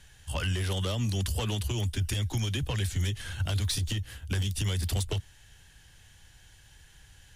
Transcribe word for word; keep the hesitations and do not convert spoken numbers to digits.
Les gendarmes, dont trois d'entre eux ont été incommodés par les fumées, intoxiqués. La victime a été transportée